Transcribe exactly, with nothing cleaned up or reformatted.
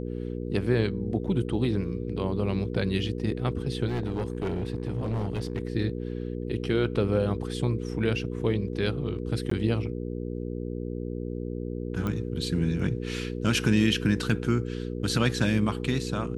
il y avait beaucoup de tourisme dans dans la montagne et j'étais impressionné de voir que c'était vraiment respecté et que tu avais l'impression de fouler à chaque fois une terre, heu, presque vierge. Ah oui, c'est oui. Non, je connais, je connais très peu. Moi, c'est vrai que ça m'avait marqué ça.